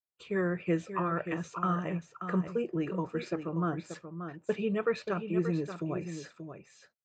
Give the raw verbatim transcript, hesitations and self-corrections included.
cure his R S I completely over several months, but he never stopped using his voice.